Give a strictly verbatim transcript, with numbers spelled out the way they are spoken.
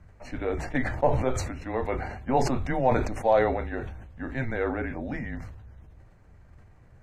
you to take off, that's for sure, but you also do want it to fire when you're you're in there ready to leave.